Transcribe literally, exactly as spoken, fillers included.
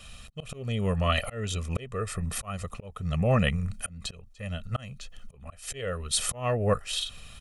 Not only were my hours of labour from five o'clock in the morning until ten at night, but my fare was far worse.